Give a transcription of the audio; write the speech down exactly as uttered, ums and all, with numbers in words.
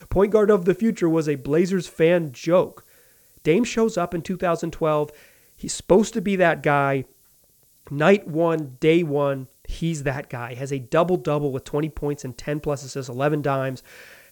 Point guard of the future was a Blazers fan joke. Dame shows up in two thousand twelve. He's supposed to be that guy. Night one, day one, he's that guy. Has a double-double with twenty points and ten plus assists, eleven dimes.